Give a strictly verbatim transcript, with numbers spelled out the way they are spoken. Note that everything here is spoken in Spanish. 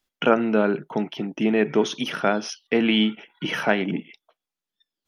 Randall, con quien tiene dos hijas, Ellie y Hailey.